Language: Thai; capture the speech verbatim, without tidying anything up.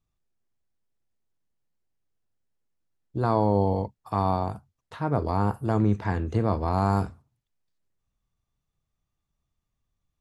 เราเอ่อถ้าแบบว่าเรามีแผนที่แบบว่า